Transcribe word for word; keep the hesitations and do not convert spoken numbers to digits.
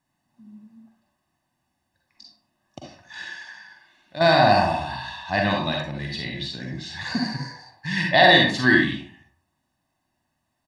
Ah, I don't like when they change things. Added three.